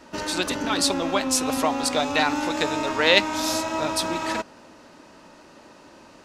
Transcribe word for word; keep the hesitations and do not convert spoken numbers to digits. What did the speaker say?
Because I did notice on the wet, so the front was going down quicker than the rear. Uh, so we could